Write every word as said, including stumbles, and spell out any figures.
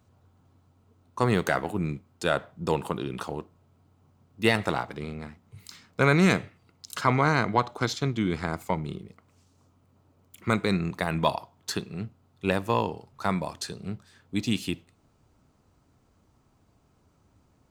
ก็มีโอกาสว่าคุณจะโดนคนอื่นเขาแย่งตลาดไปได้ง่ายๆดังนั้นเนี่ยคำว่า what question do you have for me เนี่ยมันเป็นการบอกถึง level คำบอกถึงวิธีคิด